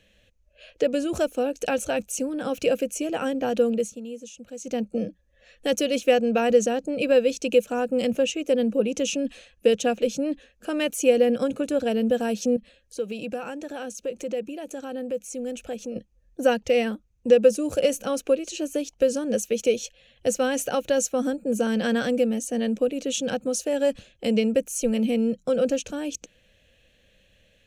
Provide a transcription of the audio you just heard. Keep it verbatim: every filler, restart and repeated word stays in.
Der Besuch erfolgt als Reaktion auf die offizielle Einladung des chinesischen Präsidenten. Natürlich werden beide Seiten über wichtige Fragen in verschiedenen politischen, wirtschaftlichen, kommerziellen und kulturellen Bereichen sowie über andere Aspekte der bilateralen Beziehungen sprechen, sagte er. Der Besuch ist aus politischer Sicht besonders wichtig. Es weist auf das Vorhandensein einer angemessenen politischen Atmosphäre in den Beziehungen hin und unterstreicht